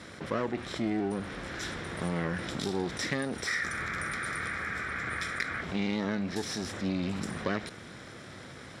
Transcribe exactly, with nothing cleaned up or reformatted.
barbecue, our little tent, and this is the back